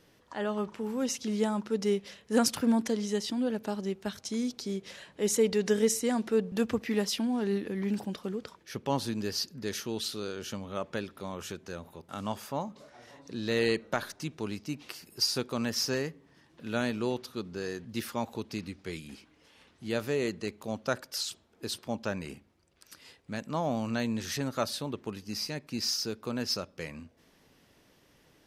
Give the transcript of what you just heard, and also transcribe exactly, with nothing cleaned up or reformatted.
Alors pour vous, est-ce qu'il y a un peu des instrumentalisations de la part des partis qui essayent de dresser un peu deux populations l'une contre l'autre ? Je pense une des, des choses, je me rappelle quand j'étais encore un enfant, les partis politiques se connaissaient l'un et l'autre des différents côtés du pays. Il y avait des contacts spontanés. Maintenant, on a une génération de politiciens qui se connaissent à peine.